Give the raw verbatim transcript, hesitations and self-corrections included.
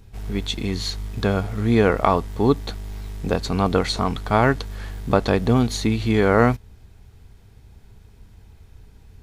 which is the rear output. That's another sound card, but I don't see here